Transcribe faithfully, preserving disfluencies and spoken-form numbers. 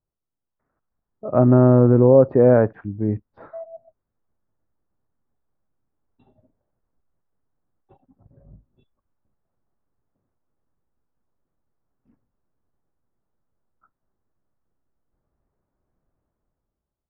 انا دلوقتي قاعد في البيت.